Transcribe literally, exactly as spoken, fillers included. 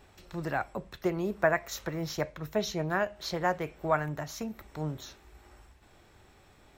podrà obtenir per experiència professional serà de quaranta-cinc punts.